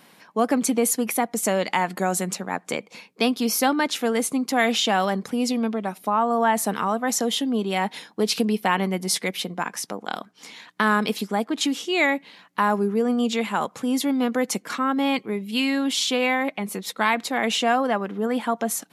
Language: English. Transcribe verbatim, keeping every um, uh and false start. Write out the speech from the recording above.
Welcome to this week's episode of Girls Interrupted. Thank you so much for listening to our show, and please remember to follow us on all of our social media, which can be found in the description box below. Um, if you like what you hear, uh, we really need your help. Please remember to comment, review, share, and subscribe to our show. That would really help us